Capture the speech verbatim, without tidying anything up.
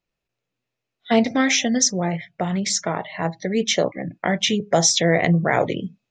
Hindmarsh and his wife, Bonnie Scott, have three children: Archie, Buster, and Rowdy.